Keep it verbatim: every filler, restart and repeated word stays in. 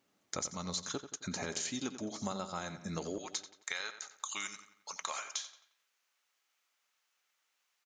Das Manuskript enthält viele Buchmalereien in Rot, Gelb, Grün und Gold.